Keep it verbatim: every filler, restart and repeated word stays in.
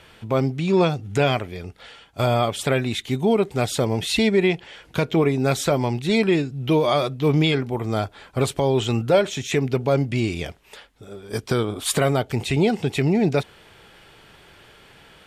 бомбила Дарвин, австралийский город на самом севере, который на самом деле до, до Мельбурна расположен дальше, чем до Бомбея. Это страна-континент, но тем не менее...